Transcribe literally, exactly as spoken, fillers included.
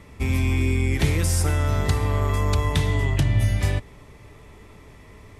direção.